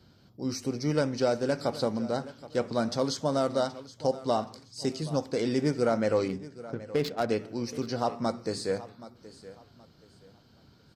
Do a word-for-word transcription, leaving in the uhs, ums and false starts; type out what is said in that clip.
Uyuşturucuyla mücadele kapsamında yapılan çalışmalarda toplam sekiz nokta elli bir gram eroin, kırk beş adet uyuşturucu hap maddesi,